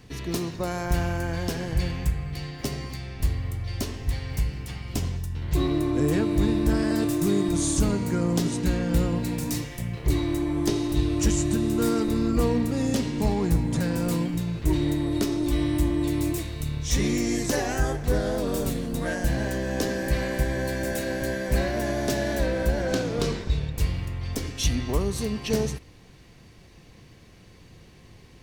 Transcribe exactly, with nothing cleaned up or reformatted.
Goodbye. Every night when the sun goes down, just another lonely boy in town. She's out running around. She wasn't just